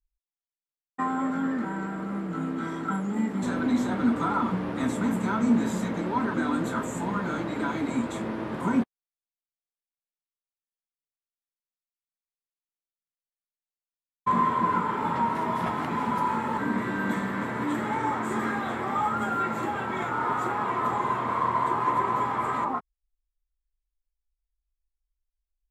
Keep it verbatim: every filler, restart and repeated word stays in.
seventy-seven a pound. In Smith County, Mississippi, watermelons are four ninety-nine each. Great.